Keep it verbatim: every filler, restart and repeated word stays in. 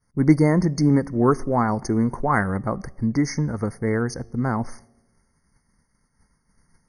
we began to deem it worthwhile to inquire about the condition of affairs at the mouth.